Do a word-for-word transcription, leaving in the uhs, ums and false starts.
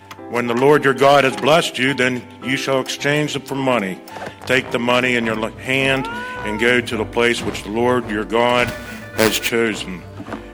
When the Lord your God has blessed you, then you shall exchange it for money. Take the money in your hand and go to the place which the Lord your God has chosen.